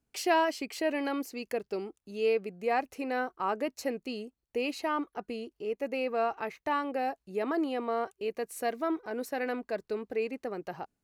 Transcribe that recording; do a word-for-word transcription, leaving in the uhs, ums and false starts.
क्षा शिक्षऋणं स्वीकर्तुं ये विद्यार्थिन आगच्छन्ति तेषाम् अपि एतदेव अष्टाङ्ग यम नियम एतत्सर्वं अनुसरणं कर्तुं प्रेरितवन्तः।